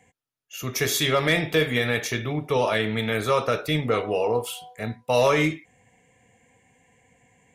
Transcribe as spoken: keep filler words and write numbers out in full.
Successivamente viene ceduto ai Minnesota Timberwolves e poi